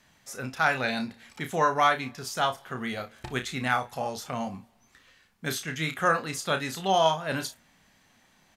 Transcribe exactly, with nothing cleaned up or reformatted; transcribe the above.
in Thailand before arriving to South Korea, which he now calls home. Mister G currently studies law and is